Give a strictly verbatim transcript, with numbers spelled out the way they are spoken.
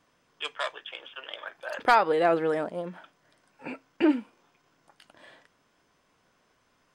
You'll probably change the name, I bet. Probably. That was really lame.